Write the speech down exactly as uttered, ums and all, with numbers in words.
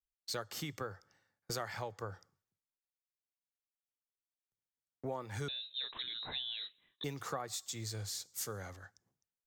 as our keeper, as our helper. One who in Christ Jesus forever.